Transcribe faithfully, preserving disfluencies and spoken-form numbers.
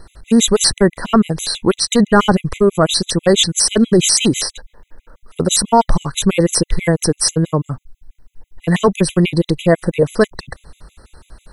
These whispered comments, which did not improve our situation, suddenly ceased, for the smallpox made its appearance at Sonoma, and helpers were needed to care for the afflicted.